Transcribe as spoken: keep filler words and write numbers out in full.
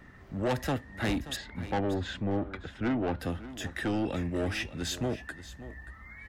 Water pipes bubble smoke through water to cool and wash the smoke.